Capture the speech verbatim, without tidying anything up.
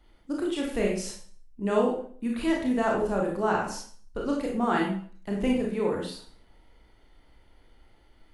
Look at your face. No, you can't do that without a glass, but look at mine and think of yours.